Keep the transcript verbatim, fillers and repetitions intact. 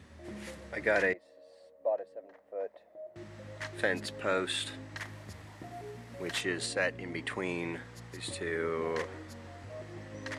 I got a bought a seven foot fence post, which is set in between these two